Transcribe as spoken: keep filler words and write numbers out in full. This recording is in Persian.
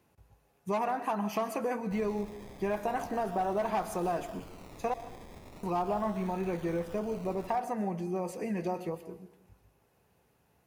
ظاهراً تنها شانس بهبودی او گرفتن خون از برادر هفت ساله‌اش بود، چرا قبلا آن بیماری را گرفته بود و به طرز معجزه‌آسایی نجات یافته بود.